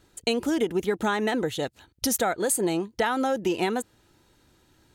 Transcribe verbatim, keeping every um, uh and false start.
Included with your Prime membership. To start listening, download the Amazon...